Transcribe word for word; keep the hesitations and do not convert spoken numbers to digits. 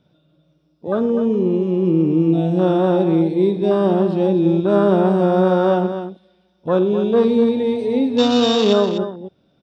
والنهار إذا جلاها والليل إذا يغشاها